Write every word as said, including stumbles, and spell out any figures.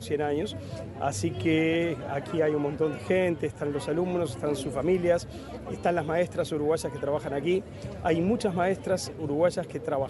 cien años, así que aquí hay un montón de gente, están los alumnos, están sus familias, están las maestras uruguayas que trabajan aquí, hay muchas maestras uruguayas que trabajan.